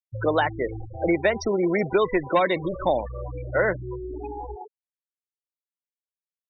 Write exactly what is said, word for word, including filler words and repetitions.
Galactus, and eventually rebuilt his guardian he called Earth.